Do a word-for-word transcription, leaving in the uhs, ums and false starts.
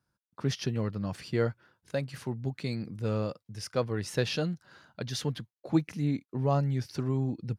Christian Yordanov here. Thank you for booking the discovery session. I just want to quickly run you through the